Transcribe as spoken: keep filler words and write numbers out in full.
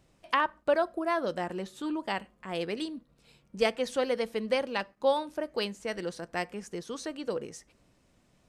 ha procurado darle su lugar a Evelyn, ya que suele defenderla con frecuencia de los ataques de sus seguidores.